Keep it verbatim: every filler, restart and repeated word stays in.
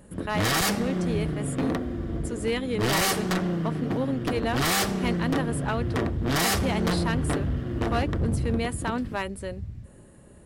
drei Multi F S I, zur Serienreise, Offen-Ohren-Killer, kein anderes Auto, hat hier eine Chance, folgt uns für mehr Soundwahnsinn.